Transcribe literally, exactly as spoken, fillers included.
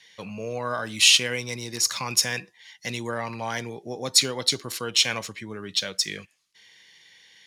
more? Are you sharing any of this content anywhere online? Wh- wh- What's your what's your preferred channel for people to reach out to you?